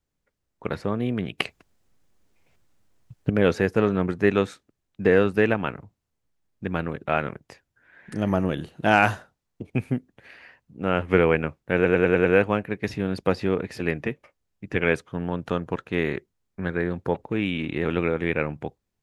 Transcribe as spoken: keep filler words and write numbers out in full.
Corazón y meñique. Primero, sé hasta los nombres de los dedos de la mano. De Manuel. Ah, no, mentira. La Manuel. Ah, No, pero bueno, la verdad, la verdad, la verdad, Juan, creo que ha sido un espacio excelente y te agradezco un montón porque me he reído un poco y he logrado liberar un poco.